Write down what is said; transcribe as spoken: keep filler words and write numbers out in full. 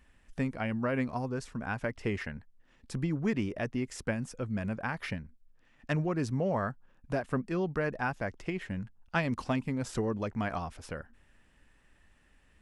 Think I am writing all this from affectation, to be witty at the expense of men of action. And what is more, that from ill-bred affectation I am clanking a sword like my officer.